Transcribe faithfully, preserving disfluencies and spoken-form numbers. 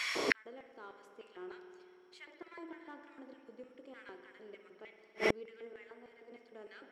കടലടുത്ത അവസ്ഥയിലാണ്. ശക്തമായ കടലാക്രമണത്തിൽ ബുദ്ധിമുട്ടുകയാണ് കടലിലെ മക്കൾ. വീടുകളിൽ വെള്ളം കയറിയതിനെ തുടർന്ന്